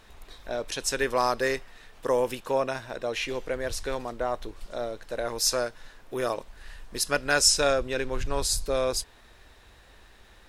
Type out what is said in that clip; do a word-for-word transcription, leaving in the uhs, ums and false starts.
předsedy vlády pro výkon dalšího premiérského mandátu, kterého se ujal. My jsme dnes měli možnost